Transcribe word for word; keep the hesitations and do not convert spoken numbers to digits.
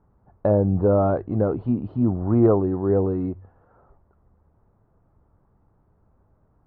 And, uh, you know, he, he really, really